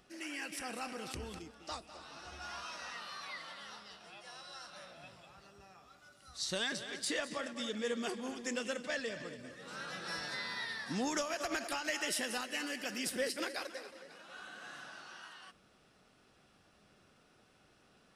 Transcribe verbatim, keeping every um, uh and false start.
नहीं अच्छा रब रसूल दी साइंस पिछे पढ़ती है मेरे महबूब की नजर पहले पढ़ती मूड होवे तो मैं कॉलेज के शहजादियों को एक हदीस पेश ना कर दे।